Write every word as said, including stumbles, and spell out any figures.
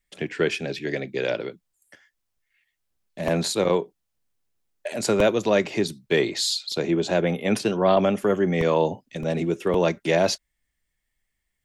nutrition as you're going to get out of it. And so, and so that was like his base. So he was having instant ramen for every meal, and then he would throw like gas